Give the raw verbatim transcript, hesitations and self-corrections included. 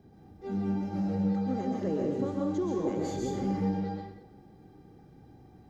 突然，北方骤然袭来。